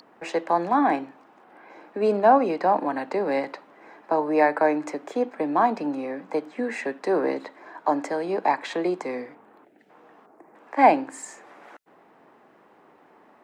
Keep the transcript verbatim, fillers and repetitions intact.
online. We know you don't want to do it, but we are going to keep reminding you that you should do it until you actually do. Thanks.